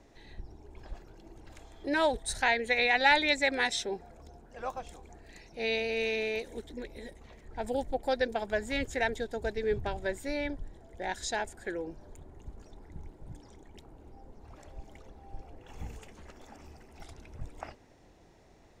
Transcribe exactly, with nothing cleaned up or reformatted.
נוטס, חיים, זה עלה לי איזה משהו. זה לא חשוב. עברו פה קודם ברווזים, צילמתי אותו קודם עם ברווזים, ועכשיו כלום.